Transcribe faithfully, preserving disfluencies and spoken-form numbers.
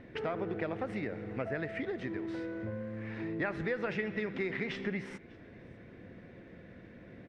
Gostava do que ela fazia, mas ela é filha de Deus. E às vezes a gente tem o que? Restrição.